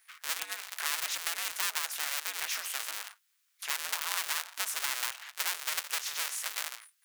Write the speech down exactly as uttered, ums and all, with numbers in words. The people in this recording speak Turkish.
Senin kardeşim beni hitaben söylediği meşhur sözü bu. Kendini hala nasıl derler? Biraz garip geçici hissediyorum.